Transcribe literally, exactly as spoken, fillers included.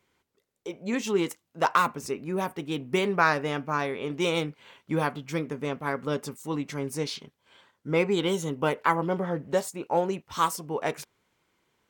it, usually it's the opposite. You have to get bitten by a vampire, and then you have to drink the vampire blood to fully transition. Maybe it isn't, but I remember her. That's the only possible ex.